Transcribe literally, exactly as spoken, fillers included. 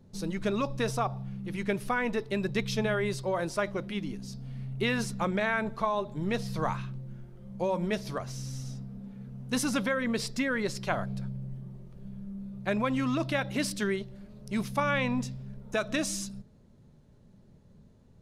and you can look this up if you can find it in the dictionaries or encyclopedias, is a man called Mithra or Mithras. This is a very mysterious character. And when you look at history, you find that this